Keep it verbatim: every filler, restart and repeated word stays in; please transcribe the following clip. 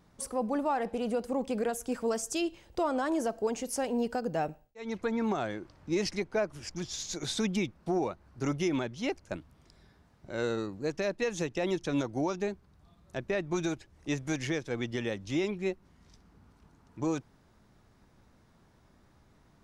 бульвара перейдет в руки городских властей, то она не закончится никогда. Я не понимаю, если как судить по другим объектам, это опять затянется на годы, опять будут из бюджета выделять деньги, будут